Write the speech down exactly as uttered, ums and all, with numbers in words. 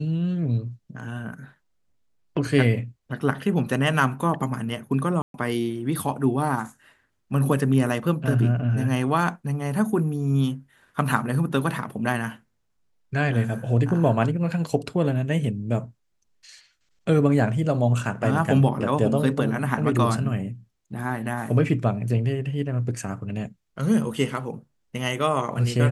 อืมอ่าโอเคแต่หลักๆที่ผมจะแนะนำก็ประมาณเนี้ยคุณก็ลองไปวิเคราะห์ดูว่ามันควรจะมีอะไรเพิ่มอ่าเติมอีกฮะอ่าฮะยังไงว่ายังไงถ้าคุณมีคำถามอะไรเพิ่มเติมก็ถามผมได้นะได้อ่าเลยครับโอ้โหที่อ่าคุณบอกมานี่ก็ค่อนข้างครบถ้วนแล้วนะได้เห็นแบบเออบางอย่างที่เรามองขาดไปอ่าเหมือนกันผมบอกแล้วว่าผมเดี๋ยวเดี๋ยวต้องต้องเคยเปิดร้านอาหาต้องไปรมาก่อนดูซะหน่อยได้ได้ผมไม่ผิดหวังจริงๆที่ที่ได้มาปรึกษาคุณนะเนี่ยเออโอเคครับผมยังไงก็โอเควันนี้ก็